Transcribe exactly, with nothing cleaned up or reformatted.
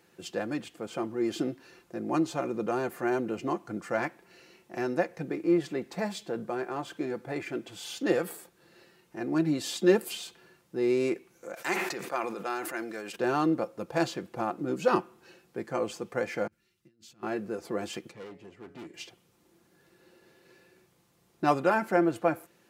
is damaged for some reason, then one side of the diaphragm does not contract, and that can be easily tested by asking a patient to sniff, and when he sniffs, the active part of the diaphragm goes down, but the passive part moves up because the pressure inside the thoracic cage is reduced. Now, the diaphragm is by